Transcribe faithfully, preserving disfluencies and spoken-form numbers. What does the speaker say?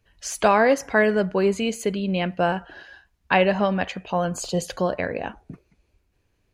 Star is part of the Boise City-Nampa, Idaho Metropolitan Statistical Area.